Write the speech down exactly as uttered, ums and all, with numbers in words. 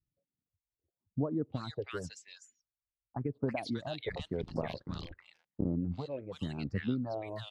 what your process, what your process is. is. I guess for I that, guess you're emphasis as well in whittling it down, because we know